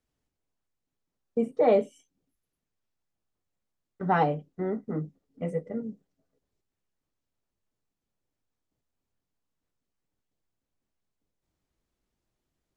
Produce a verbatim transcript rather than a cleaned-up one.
Esquece. Vai. Uhum. Exatamente.